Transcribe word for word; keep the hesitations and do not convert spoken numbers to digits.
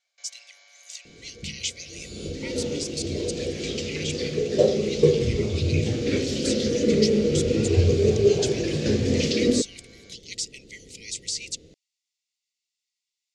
Real cash value. Perhaps business cards have real cash value. Real computer controller responsible for each value. Advanced software collects and verifies receipts.